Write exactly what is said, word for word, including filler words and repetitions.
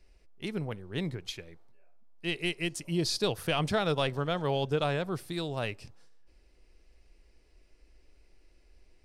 even when you're in good shape, it, it, it's you still feel. I'm trying to like remember. Well, did I ever feel like